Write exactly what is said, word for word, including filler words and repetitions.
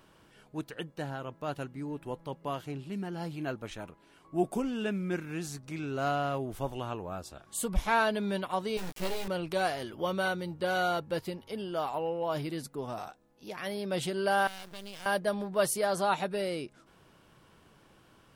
وتعدها ربات البيوت والطباخين لملايين البشر، وكل من رزق الله وفضلها الواسع. سبحان من عظيم كريم القائل: وما من دابة إلا على الله رزقها. يعني مش الله بني آدم وبس يا صاحبي.